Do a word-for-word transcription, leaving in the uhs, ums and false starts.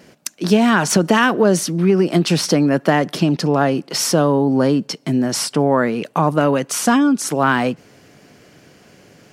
Yeah, so that was really interesting that that came to light so late in the story, although it sounds like